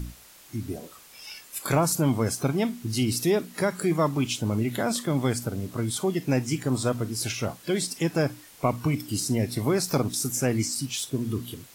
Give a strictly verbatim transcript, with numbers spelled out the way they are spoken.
и белых. В красном вестерне действие, как и в обычном американском вестерне, происходит на Диком Западе США. То есть это попытки снять вестерн в социалистическом духе.